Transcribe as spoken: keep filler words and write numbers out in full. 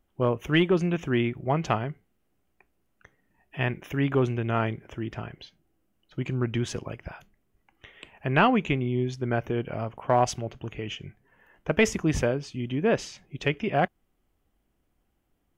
Well, three goes into three one time, and three goes into nine three times. So we can reduce it like that. And now we can use the method of cross multiplication. That basically says you do this. You take the x,